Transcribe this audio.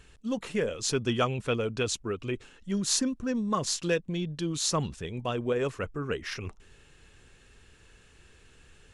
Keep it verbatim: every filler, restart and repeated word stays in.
"Look here," said the young fellow desperately, "you simply must let me do something by way of reparation."